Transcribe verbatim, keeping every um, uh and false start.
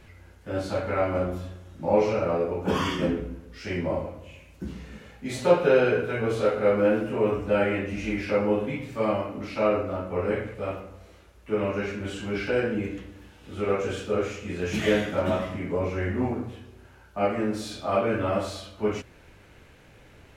ten sakrament może albo powinien przyjmować. Istotę tego sakramentu oddaje dzisiejsza modlitwa mszalna kolekta, którą żeśmy słyszeli z uroczystości ze święta Matki Bożej Lourdes, a więc aby nas podzielić.